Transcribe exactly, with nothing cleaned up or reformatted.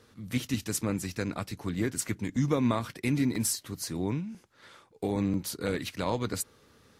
wichtig, dass man sich dann artikuliert. Es gibt eine Übermacht in den Institutionen und äh, ich glaube, dass